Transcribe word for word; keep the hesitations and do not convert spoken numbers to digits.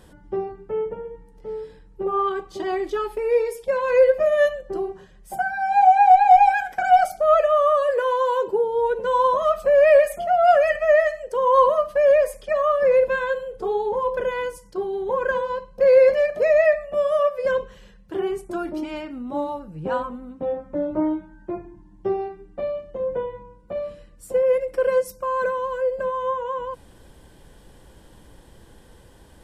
Ma c'è già fischia il vento, sei il crespo la laguna, fischia il vento, fischia il vento, presto rapidi il piè moviam, presto il piè moviam. Sin cresparò